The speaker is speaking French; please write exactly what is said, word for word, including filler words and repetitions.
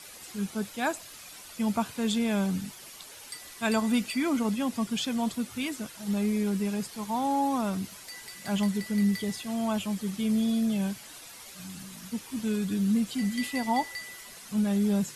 ce podcast, qui ont partagé euh, leur vécu aujourd'hui en tant que chef d'entreprise. On a eu euh, des restaurants, euh, agences de communication, agences de gaming, euh, beaucoup de, de métiers différents. On a eu euh,